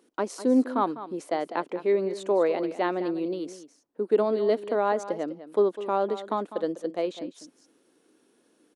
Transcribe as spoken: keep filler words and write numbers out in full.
"I soon come," he said, after hearing the story and examining Eunice, who could only lift her eyes to him, full of childish confidence and patience.